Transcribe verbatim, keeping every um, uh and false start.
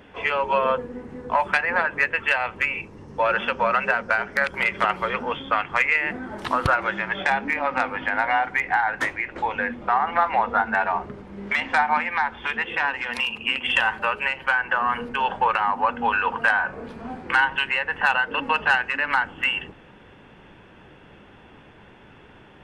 خیابات، آخرین وضعیت جوی بارش باران در برخی از محورهای استان‌های آذربایجان شرقی، آذربایجان غربی، اردبیل، گلستان و مازندران. محورهای مسعود شریانی، یک شهداد نهبندان، دو خرم‌آباد بلوختر. محدودیت تردد با تغییر مسیر.